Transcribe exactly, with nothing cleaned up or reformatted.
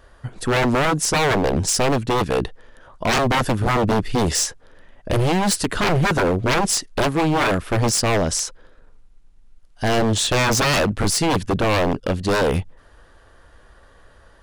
to our Lord Solomon, son of David, on both of whom be peace. And he used to come hither once every year for his solace. And Shahrazad perceived the dawn of day,